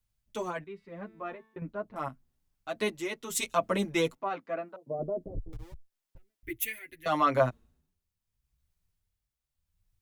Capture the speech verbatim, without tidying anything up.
ਤੁਹਾਡੀ ਸਿਹਤ ਬਾਰੇ ਚਿੰਤਤ ਹਾਂ ਅਤੇ ਜੇ ਤੁਸੀਂ ਆਪਣੀ ਦੇਖਭਾਲ ਕਰਨ ਦਾ ਵਾਅਦਾ ਕਰਦੇ ਹੋ ਤਾਂ ਮੈਂ ਪਿੱਛੇ ਹਟ ਜਾਵਾਂਗਾ।